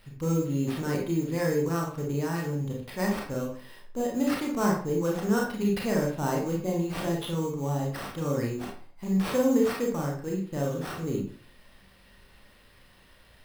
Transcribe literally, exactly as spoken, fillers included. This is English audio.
The bogies might do very well for the island of Tresco, but Mister Barkley was not to be terrified with any such old wives' stories, and so Mister Barkley fell asleep.